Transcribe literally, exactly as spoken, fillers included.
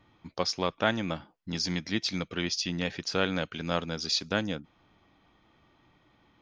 посла Танина незамедлительно провести неофициальное пленарное заседание